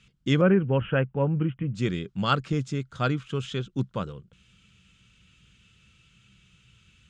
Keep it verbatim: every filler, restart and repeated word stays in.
এবারের বর্ষায় কম বৃষ্টির জেরে মার খেয়েছে খরিফ শস্যের উৎপাদন।